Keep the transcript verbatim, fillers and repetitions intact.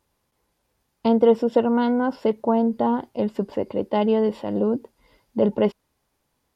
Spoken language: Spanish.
Entre sus hermanos se cuenta el subsecretario de Salud del presidente Trump.